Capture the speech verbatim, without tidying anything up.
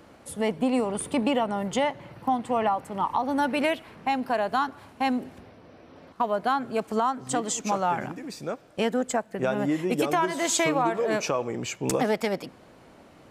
ve diliyoruz ki bir an önce kontrol altına alınabilir. Hem karadan hem havadan yapılan yedi çalışmalarla. Uçak dedin değil mi Sinan? yedi uçak dedim. Yani yedi, İki tane de şey var. Uçağı mıymış bunlar? Evet evet.